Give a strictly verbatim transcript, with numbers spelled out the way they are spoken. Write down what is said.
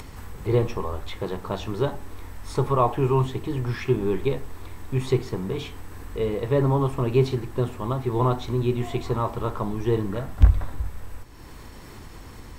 direnç olarak çıkacak karşımıza. sıfır nokta altı yüz on sekiz güçlü bir bölge. yüz seksen beş. E, efendim ondan sonra geçildikten sonra Fibonacci'nin yedi yüz seksen altı rakamı üzerinde